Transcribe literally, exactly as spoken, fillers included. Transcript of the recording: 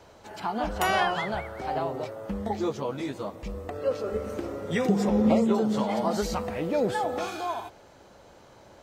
墙那儿，墙那儿，墙那儿，大家伙们。右手绿色。右手绿色。右手，右手，啊，这啥呀？右手。